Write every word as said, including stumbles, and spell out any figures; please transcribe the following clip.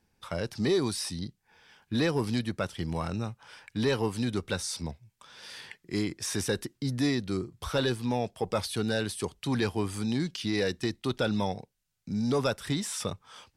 retraite, mais aussi les revenus du patrimoine, les revenus de placement. Et c'est cette idée de prélèvement proportionnel sur tous les revenus qui a été totalement novatrice